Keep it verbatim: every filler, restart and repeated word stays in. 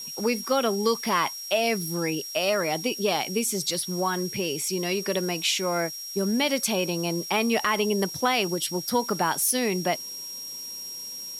we've got to look at every area. Th- yeah, this is just one piece. You know, you've got to make sure you're meditating and, and you're adding in the play, which we'll talk about soon. But